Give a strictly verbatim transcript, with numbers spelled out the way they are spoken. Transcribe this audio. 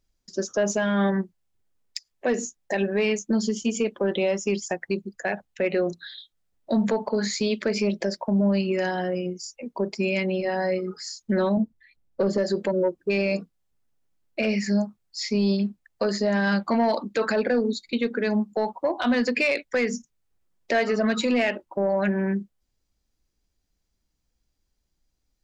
estás a, pues tal vez, no sé si se podría decir sacrificar, pero un poco sí, pues ciertas comodidades, eh, cotidianidades, ¿no? O sea, supongo que eso, sí, o sea, como toca el rebusque, yo creo un poco, a menos de que, pues, te vayas a mochilear con